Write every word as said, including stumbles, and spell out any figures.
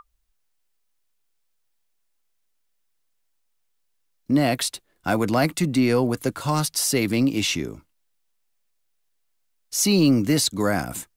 Next, I would like to deal with the cost-saving issue. Seeing this graph,